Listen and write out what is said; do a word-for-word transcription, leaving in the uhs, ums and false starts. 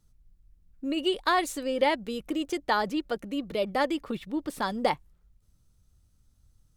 मिगी हर सवेरै बेकरी च ताजी पकदी ब्रैड्डा दी खुशबू पसंद ऐ।